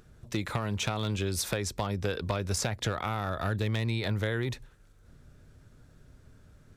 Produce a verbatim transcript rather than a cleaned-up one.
The current challenges faced by the by the sector are, are they many and varied?